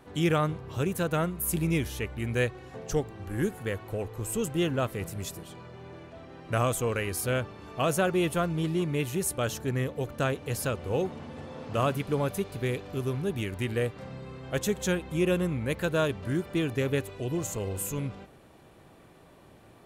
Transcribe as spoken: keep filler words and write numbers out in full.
İran haritadan silinir şeklinde çok büyük ve korkusuz bir laf etmiştir. Daha sonra ise Azerbaycan Milli Meclis Başkanı Oktay Esadov, daha diplomatik ve ılımlı bir dille, açıkça İran'ın ne kadar büyük bir devlet olursa olsun,